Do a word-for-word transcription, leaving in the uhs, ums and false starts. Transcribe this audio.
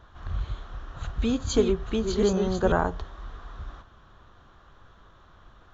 в питере пить ленинград